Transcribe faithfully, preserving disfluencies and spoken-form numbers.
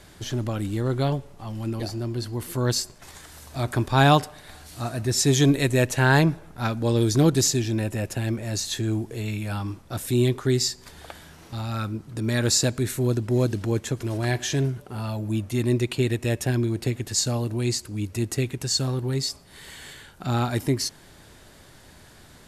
About a year ago, uh, when those yeah. numbers were first uh, compiled. Uh, a decision at that time, uh, well, there was no decision at that time as to a, um, a fee increase. Um, the matter set before the board. The board took no action. Uh, we did indicate at that time we would take it to solid waste. We did take it to solid waste. Uh, I think